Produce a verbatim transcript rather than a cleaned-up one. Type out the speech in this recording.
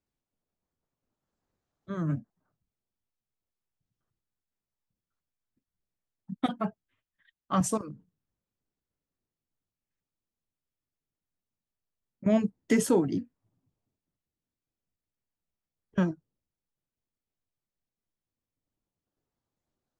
うん。あ、そう。モンテソーリ。うん。